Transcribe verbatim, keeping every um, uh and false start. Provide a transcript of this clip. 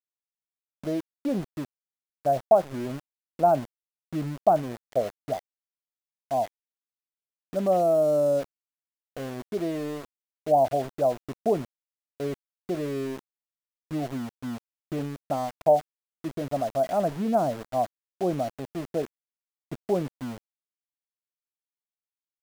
要应对来发行咱新版的股票。哦，那么呃，这个换护照一本的这个收费是千三块，一千三百块。啊，那囡仔的吼，未满十四岁，一本是